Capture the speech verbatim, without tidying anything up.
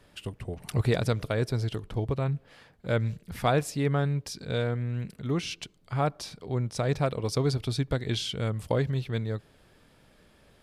Oktober. Okay, also am dreiundzwanzigsten Oktober dann. Ähm, falls jemand ähm, Lust hat und Zeit hat oder sowieso auf der Südpark ist, ähm, freue ich mich, wenn ihr